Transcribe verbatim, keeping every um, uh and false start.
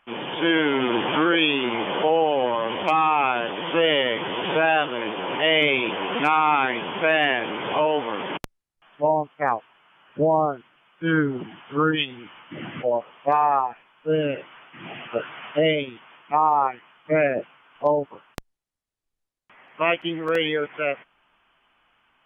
two, three, four, five, six, seven, eight, nine, ten, over. Long count. One, two, three, four, five, six, eight, nine, ten, over. Viking radio test.